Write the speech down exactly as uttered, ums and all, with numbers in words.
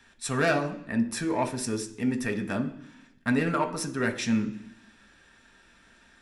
Sorel and two officers imitated them, and in an opposite direction